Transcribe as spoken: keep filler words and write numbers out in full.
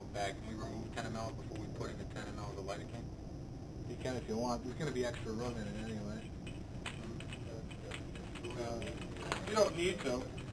bag. Can we remove ten milliliters before we put in the ten milliliters of lidocaine? You can if you want. There's going to be extra room in it anyway. Uh, you don't need to.